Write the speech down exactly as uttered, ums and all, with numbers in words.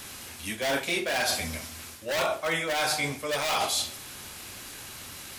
You got to keep asking them, what are you asking for the house?